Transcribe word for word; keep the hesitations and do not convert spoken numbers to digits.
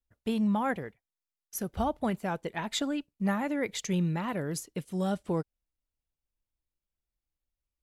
being martyred. So Paul points out that actually neither extreme matters if love for